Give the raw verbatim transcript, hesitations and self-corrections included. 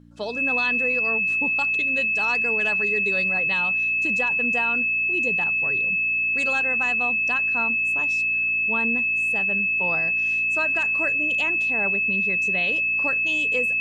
folding the laundry or walking the dog or whatever you're doing right now to jot them down, we did that for you. read aloud revival dot com slash one seven four. So I've got Courtney and Kara with me here today. Courtney is